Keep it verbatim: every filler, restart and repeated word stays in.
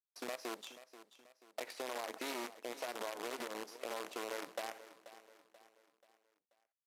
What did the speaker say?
message, external I D inside of our radios in order to relate back